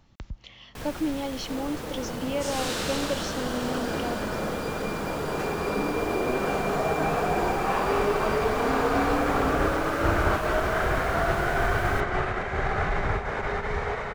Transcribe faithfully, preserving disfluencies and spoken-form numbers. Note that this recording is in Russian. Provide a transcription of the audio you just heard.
как менялись монстры сбера хендерсона в minecraft.